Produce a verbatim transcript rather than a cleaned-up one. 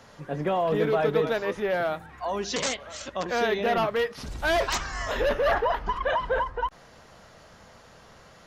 Let's go. Hero goodbye, bitch. Clan is here. Oh shit. Oh shit. Hey, get out, bitch. Hey.